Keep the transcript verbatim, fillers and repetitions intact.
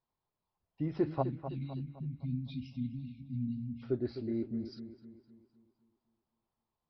Diese Faktoren können sich jedoch im Laufe des Lebens